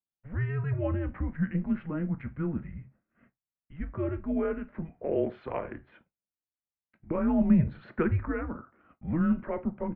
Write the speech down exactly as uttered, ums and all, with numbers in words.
really want to improve your English language ability, you've got to go at it from all sides. By all means, study grammar, learn proper punctuation.